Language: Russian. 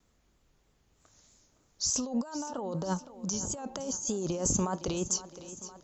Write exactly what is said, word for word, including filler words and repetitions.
слуга народа десятая серия смотреть